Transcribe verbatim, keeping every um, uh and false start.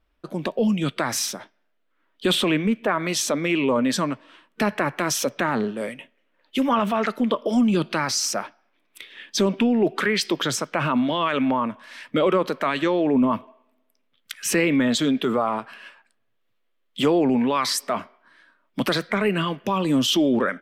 Kunta on jo tässä. Jos oli mitä, missä, milloin, niin se on tätä, tässä, tällöin. Jumalan valtakunta on jo tässä. Se on tullut Kristuksessa tähän maailmaan. Me odotetaan jouluna seimeen syntyvää joulun lasta, mutta se tarina on paljon suurempi.